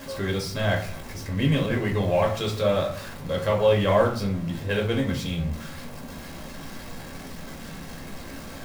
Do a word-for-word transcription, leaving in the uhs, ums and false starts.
Let's go get a snack. Because conveniently, we can walk just uh, a couple of yards and hit a vending machine.